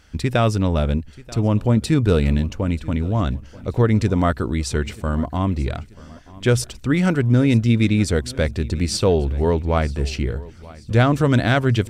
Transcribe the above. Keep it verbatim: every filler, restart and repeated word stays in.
in two thousand eleven to one point two billion dollars in twenty twenty-one, according to the market research firm Omdia. Just three hundred million D V Ds are expected to be sold worldwide this year, down from an average of